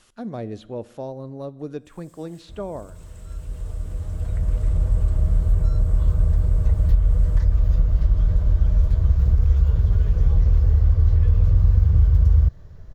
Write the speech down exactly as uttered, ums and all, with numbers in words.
I might as well fall in love with a twinkling star.